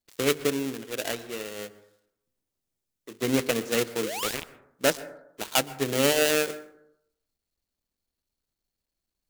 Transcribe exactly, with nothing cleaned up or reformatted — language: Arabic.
ساكن من غير اي، الدنيا كانت زي الفل، بس لحد ما